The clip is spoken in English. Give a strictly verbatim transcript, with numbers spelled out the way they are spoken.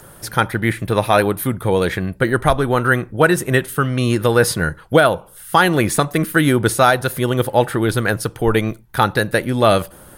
his contribution to the Hollywood Food Coalition, but you're probably wondering, what is in it for me, the listener? Well, finally, something for you besides a feeling of altruism and supporting content that you love.